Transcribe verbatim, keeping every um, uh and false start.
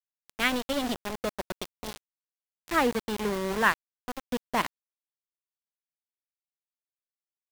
หน้านี้ก็ยังเห็นทำตัวปกติใครจะไปรู้ล่ะก็คิดแบบ